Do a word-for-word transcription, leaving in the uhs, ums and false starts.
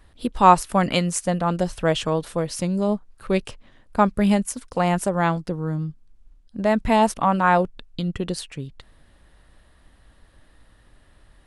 He paused for an instant on the threshold for a single, quick, comprehensive glance around the room, then passed on out into the street.